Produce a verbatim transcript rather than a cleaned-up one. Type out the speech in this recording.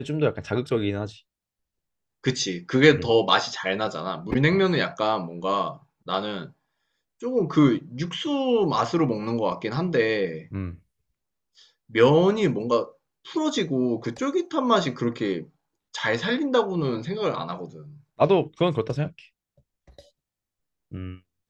좀 더 약간 자극적이긴 하지. 그치. 그게 음. 더 맛이 잘 나잖아. 물냉면은 약간 뭔가 나는 조금 그 육수 맛으로 먹는 것 같긴 한데 음. 면이 뭔가 풀어지고 그 쫄깃한 맛이 그렇게 잘 살린다고는 생각을 안 하거든. 나도 그건 그렇다 생각해. 음.